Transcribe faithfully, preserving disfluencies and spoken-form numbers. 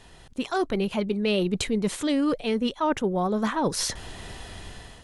The opening had been made between the flue and the outer wall of the house.